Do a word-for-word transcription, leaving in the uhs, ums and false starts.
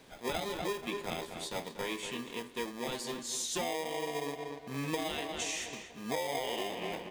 Well, it would be cause for celebration if there wasn't so much wrong.